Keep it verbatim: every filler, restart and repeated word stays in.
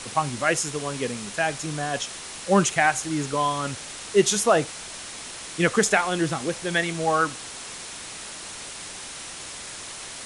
Roppongi Vice is the one getting the tag team match. Orange Cassidy is gone. It's just like, you know, Chris Statlander's not with them anymore.